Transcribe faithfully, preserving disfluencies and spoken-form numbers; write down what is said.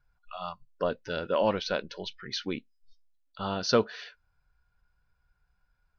uh, but uh, the auto setting tool is pretty sweet. Uh, so